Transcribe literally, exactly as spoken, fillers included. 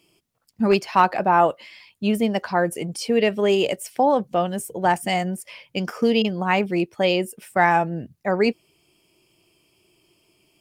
where we talk about using the cards intuitively. It's full of bonus lessons, including live replays from a replay